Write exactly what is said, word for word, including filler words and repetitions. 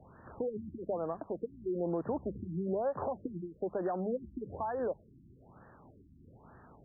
C'est quand même, hein. C'est une moto qui est du neuf, c'est-à-dire moins de pile.